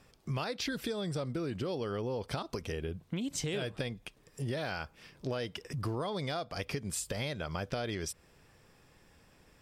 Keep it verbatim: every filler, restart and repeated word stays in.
My true feelings on Billy Joel are a little complicated. Me too. I think, yeah. Like, growing up, I couldn't stand him. I thought he was